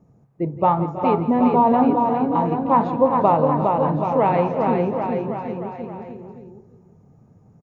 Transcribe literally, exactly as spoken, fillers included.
the bank statement balance and the cash book balance and try to